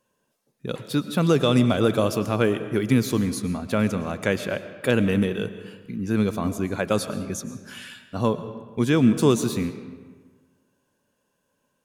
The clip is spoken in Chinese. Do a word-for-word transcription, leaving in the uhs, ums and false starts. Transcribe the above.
有，就像乐高，你买乐高的时候，它会有一定的说明书嘛，教你怎么把它盖起来，盖得美美的。你这边有个房子，一个海盗船，一个什么。然后我觉得我们做的事情，